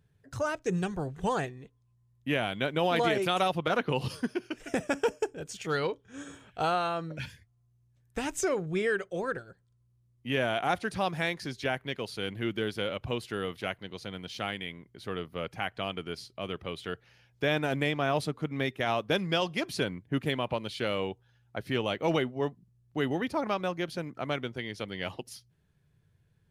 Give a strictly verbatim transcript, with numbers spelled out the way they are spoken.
Clapton number one. Yeah, no, no idea. Like, it's not alphabetical. That's true. Um, that's a weird order. Yeah, after Tom Hanks is Jack Nicholson, who there's a, a poster of Jack Nicholson in The Shining sort of uh, tacked onto this other poster. Then a name I also couldn't make out. Then Mel Gibson, who came up on the show. I feel like, oh, wait, were, wait, were we talking about Mel Gibson? I might have been thinking something else.